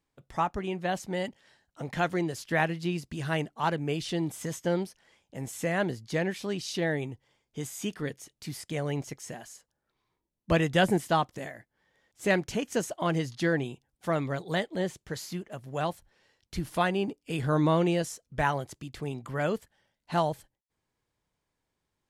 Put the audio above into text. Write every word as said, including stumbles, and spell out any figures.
a property investment, uncovering the strategies behind automation systems, and Sam is generously sharing his secrets to scaling success. But it doesn't stop there. Sam takes us on his journey from relentless pursuit of wealth to finding a harmonious balance between growth, health,